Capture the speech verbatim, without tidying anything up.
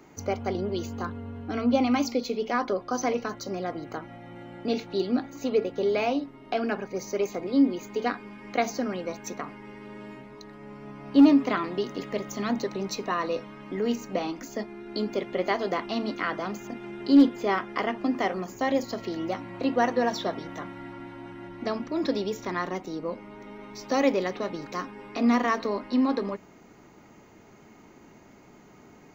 esperta linguista, ma non viene mai specificato cosa lei faccia nella vita. Nel film si vede che lei è una professoressa di linguistica presso un'università. In entrambi il personaggio principale, Louise Banks, interpretato da Amy Adams, inizia a raccontare una storia a sua figlia riguardo alla sua vita. Da un punto di vista narrativo, Storia della tua vita è narrato in modo molto